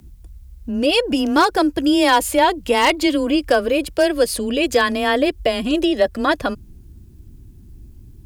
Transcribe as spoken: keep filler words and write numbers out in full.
में बीमा कंपनियें आसेआ गैर जरूरी कवरेज पर वसूले जाने आह्‌ले पैहें दी रकमा थमां